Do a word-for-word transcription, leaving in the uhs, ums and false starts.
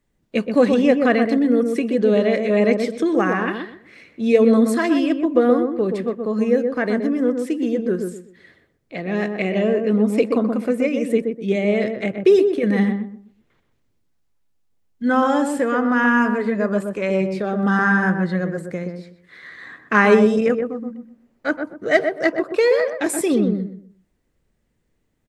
Eu corria quarenta minutos seguidos, eu era, eu era titular e eu não saía pro banco, tipo, eu corria quarenta minutos seguidos. Era, era, eu não sei como que eu fazia isso, e e é, é pique, né? Nossa, eu amava jogar basquete, eu amava jogar basquete. Aí eu, é, é porque, assim,